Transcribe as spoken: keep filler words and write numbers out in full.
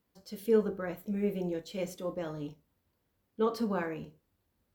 to feel the breath move in your chest or belly. Not to worry.